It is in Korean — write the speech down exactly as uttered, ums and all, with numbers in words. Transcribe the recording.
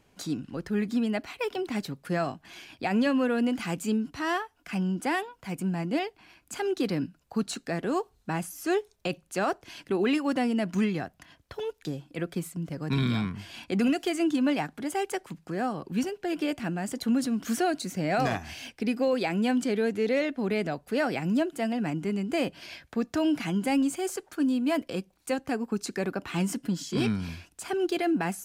김, 뭐 돌김이나 파래김 다 좋고요. 양념으로는 다진 파, 간장, 다진 마늘, 참기름, 고춧가루, 맛술, 액젓, 그리고 올리고당이나 물엿, 통깨 이렇게 있으면 되거든요. 음. 눅눅해진 김을 약불에 살짝 굽고요. 위생백에 담아서 조물조물 부숴주세요. 네. 그리고 양념 재료들을 볼에 넣고요. 양념장을 만드는데 보통 간장이 세 스푼이면 액젓하고 고춧가루가 반 스푼씩, 음. 참기름, 맛술,